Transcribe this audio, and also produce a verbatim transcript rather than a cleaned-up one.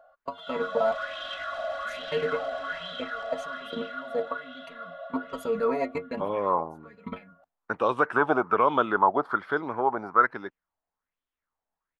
أكتر بقى سبايدر مان زي كل دي كانت نقطة سوداوية جدا في اه سبايدر مان. انت قصدك ليفل الدراما اللي موجود في الفيلم هو بالنسبه لك اللي